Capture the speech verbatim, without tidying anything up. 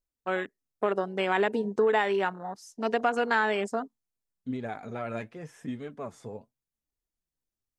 por, por donde va la pintura, digamos. ¿No te pasó nada de eso? Mira, la verdad que sí me pasó.